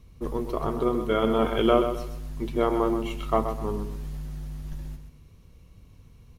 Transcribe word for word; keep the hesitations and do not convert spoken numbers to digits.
Unter anderem Werner Elert und Hermann Strattmann.